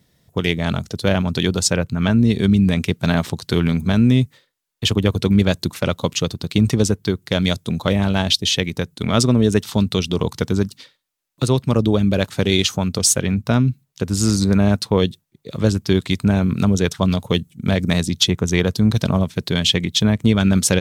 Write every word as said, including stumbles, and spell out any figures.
kollégának. Tehát ő elmondta, hogy oda szeretne menni, ő mindenképpen el fog tőlünk menni, és akkor gyakorlatilag mi vettük fel a kapcsolatot a kinti vezetőkkel, mi adtunk ajánlást, és segítettünk. Azt gondolom, hogy ez egy fontos dolog. Tehát ez egy, az ott maradó emberek felé is fontos szerintem. Tehát ez az üzenet, hogy a vezetők itt nem, nem azért vannak, hogy megnehezítsék az életünket, hanem alapvetően segítsenek. Nyilván nem szeretnék